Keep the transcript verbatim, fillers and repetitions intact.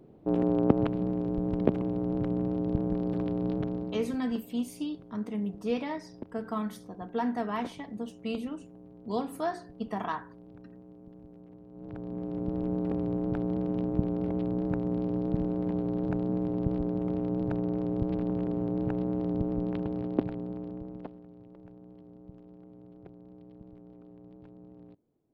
És un edifici entre mitgeres que consta de planta baixa, dos pisos, golfes i terrat.